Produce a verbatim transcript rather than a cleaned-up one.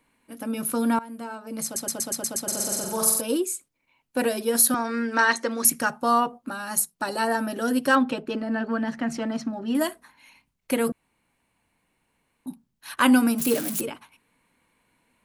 También fue una banda venezolana, Ghostface, pero ellos son más de música pop, más balada melódica, aunque tienen algunas canciones movidas. Creo. Ah, no, mentira, mentira.